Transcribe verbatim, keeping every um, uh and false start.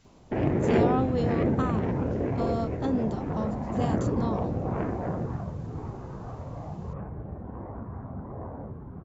There will are a end of that now.